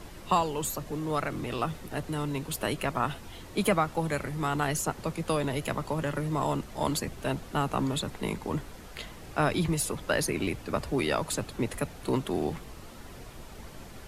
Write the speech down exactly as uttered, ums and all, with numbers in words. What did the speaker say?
hallussa kuin nuoremmilla. Että ne on niinku sitä ikävää, ikävää kohderyhmää näissä. Toki toinen ikävä kohderyhmä on, on sitten nämä tämmöiset niinku, ä, ihmissuhteisiin liittyvät huijaukset, mitkä tuntuu